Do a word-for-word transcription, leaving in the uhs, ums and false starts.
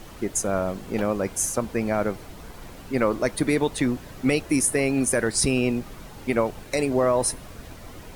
It's um, you know, like something out of, you know, like to be able to make these things that are seen, you know, anywhere else